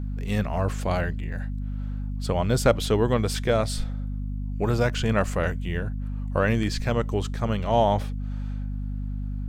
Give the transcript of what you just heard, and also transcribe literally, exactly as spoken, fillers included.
in our fire gear. So on this episode, we're going to discuss what is actually in our fire gear. Are any of these chemicals coming off